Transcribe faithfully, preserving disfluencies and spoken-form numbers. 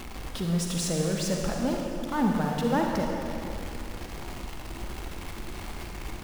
To Mister Sailor, said Putney, I'm glad you liked it.